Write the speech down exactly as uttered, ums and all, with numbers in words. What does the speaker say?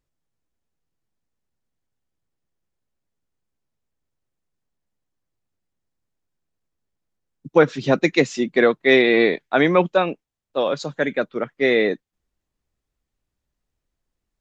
Pues fíjate que sí, creo que a mí me gustan todas esas caricaturas que